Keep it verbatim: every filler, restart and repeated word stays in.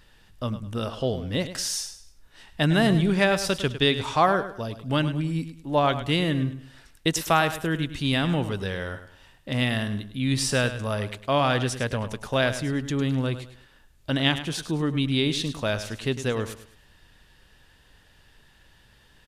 um, the whole mix. And then you have such a big heart. Like when we logged in, it's five thirty p.m. over there, and you said like, oh, I just got done with the class. You were doing like an after-school remediation class for kids that were